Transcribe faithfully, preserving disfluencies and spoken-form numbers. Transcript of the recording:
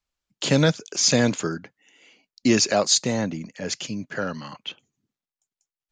Kenneth Sandford is outstanding as King Paramount.